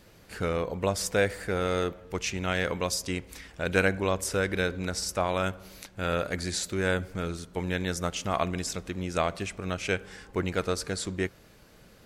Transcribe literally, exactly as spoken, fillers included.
k oblastech, počínaje oblasti deregulace, kde dnes stále existuje poměrně značná administrativní zátěž pro naše podnikatelské subjekty.